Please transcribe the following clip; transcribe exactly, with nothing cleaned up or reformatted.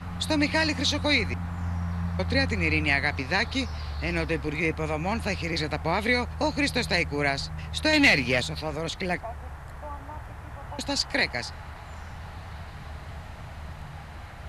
στο Μιχάλη Χρυσοκοΐδη. Το τρία την Ειρήνη Αγαπηδάκη, ενώ το Υπουργείο Υποδομών θα χειρίζεται από αύριο ο Χρήστος Ταϊκούρας. Στο Ενέργειας ο Θόδωρος Κυλακός, στα Σκρέκας.